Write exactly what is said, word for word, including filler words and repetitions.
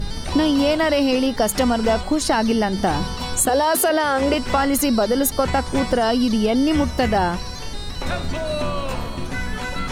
ನಾ ಏನಾರೇ ಹೇಳಿ ಕಸ್ಟಮರ್ಗ ಖುಷ್ ಆಗಿಲ್ಲ ಅಂತ ಸಲ ಸಲ ಅಂಗಡಿದ ಪಾಲಿಸಿ ಬದಲಿಸ್ಕೊತ ಕೂತ್ರ ಇದು ಎಲ್ಲಿ ಮುಟ್ತದ.